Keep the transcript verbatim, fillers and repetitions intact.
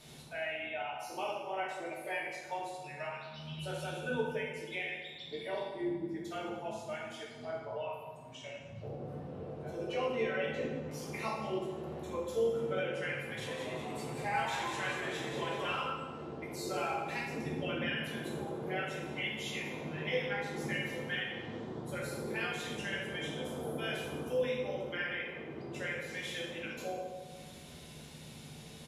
a, uh, some other products where the fan is constantly running. So it's those little things, again, that help you with your total cost of ownership over the life of the machine. So the John Deere engine is coupled to a torque converter transmission. It's a power shift transmission by Dahm. It's uh, patented by Manager. It's called power shift M shift. The M actually stands for manual. So it's the power shift transmission. It's the first fully automatic transmission in a torque